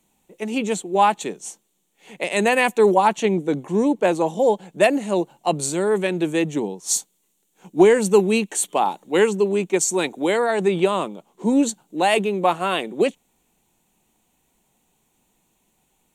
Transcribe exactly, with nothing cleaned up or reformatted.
and he just watches. And then after watching the group as a whole, then he'll observe individuals. Where's the weak spot? Where's the weakest link? Where are the young? Who's lagging behind? Which